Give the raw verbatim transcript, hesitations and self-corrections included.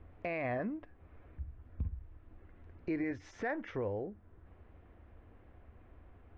and it is central